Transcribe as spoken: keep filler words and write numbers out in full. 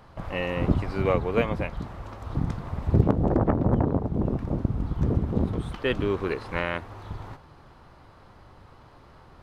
えー、傷はございません。そしてルーフですね。